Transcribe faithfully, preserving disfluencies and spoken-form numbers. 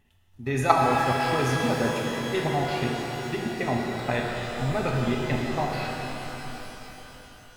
Des arbres furent choisis, abattus, ébranchés, découpés en poutrelles, en madriers et en planches.